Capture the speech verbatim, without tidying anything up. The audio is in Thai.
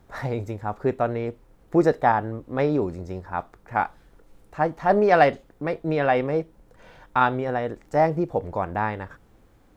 ไปจริงๆครับคือตอนนี้ผู้จัดการไม่อยู่จริงๆครับค่ะถ้าถ้ามีอะไรไม่มีอะไรไม่อ่ามีอะไรแจ้งที่ผมก่อนได้นะ